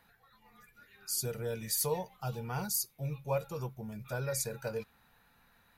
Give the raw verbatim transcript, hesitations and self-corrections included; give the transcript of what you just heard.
Se realizó además un cuarto documental acerca del caso.